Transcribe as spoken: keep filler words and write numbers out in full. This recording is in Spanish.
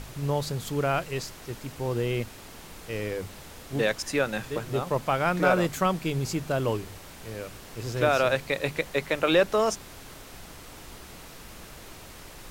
no censura este tipo de eh, de acciones, de, pues, ¿no? de propaganda claro. de Trump que incita al odio. Eh, ese es claro, el... es que es que es que en realidad todos